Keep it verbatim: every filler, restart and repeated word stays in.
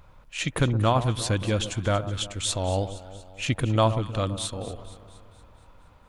She could not have said yes to that, Mister Saul. She could not have done so.